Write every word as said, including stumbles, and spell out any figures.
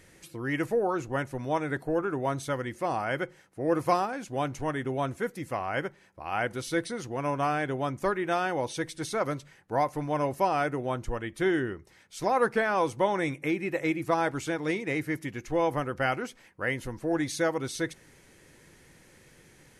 Three to fours went from one and a quarter to one seventy-five. Four to fives, one twenty to one fifty-five. Five to sixes, one oh nine to one thirty-nine, while six to sevens brought from one oh five to one twenty-two. Slaughter cows boning eighty to eighty-five percent lean, eight fifty to twelve hundred pounders, range from forty-seven to sixty.